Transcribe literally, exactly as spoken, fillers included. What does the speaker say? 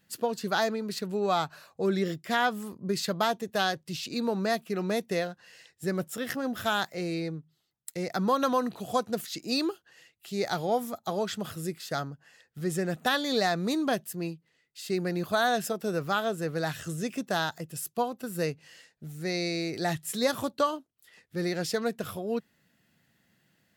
ספורט שבעה ימים בשבוע, או לרכב בשבת את ה-תשעים או מאה קילומטר, זה מצריך ממך אה, אה, המון המון כוחות נפשיים, כי הרוב הראש מחזיק שם. וזה נתן לי להאמין בעצמי, שאם אני יכולה לעשות את הדבר הזה, ולהחזיק את, ה, את הספורט הזה, ולהצליח אותו, ולהירשם לתחרות,